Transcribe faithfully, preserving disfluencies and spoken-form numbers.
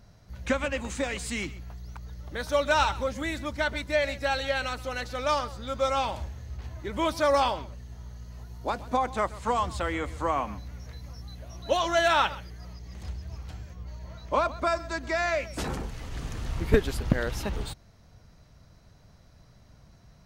Que venez-vous faire ici? Mes soldats conduisent le capitaine italien à son excellence, le baron. Il vous surround. What part of France are you from? Montreal! Open the gates! You could just embarrass us.